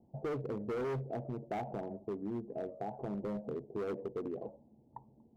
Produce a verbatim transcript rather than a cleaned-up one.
Dancers of various ethnic backgrounds were used as background dancers throughout the video.